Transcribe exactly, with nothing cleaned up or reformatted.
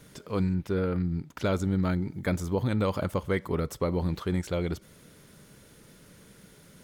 Und ähm, klar sind wir mal ein ganzes Wochenende auch einfach weg oder zwei Wochen im Trainingslager. Das